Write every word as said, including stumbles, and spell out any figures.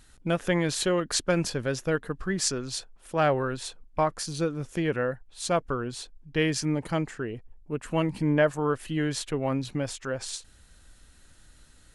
Nothing is so expensive as their caprices, flowers, boxes at the theater, suppers, days in the country, which one can never refuse to one's mistress.